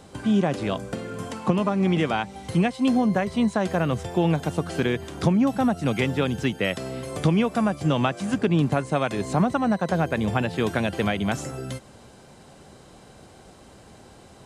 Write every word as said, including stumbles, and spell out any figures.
P ラジオ。この番組では東日本大震災からの復興が加速する富岡町の現状について、富岡町のまちづくりに携わるさまざまな方々にお話を伺ってまいります。